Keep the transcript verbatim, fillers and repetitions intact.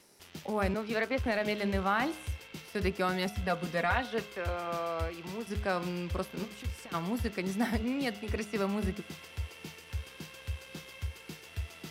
Ой, ну в Европе, наверное, «Медленный вальс». Все-таки он меня всегда будоражит. Э, и музыка просто... Ну, вообще вся музыка, не знаю, нет некрасивой музыки.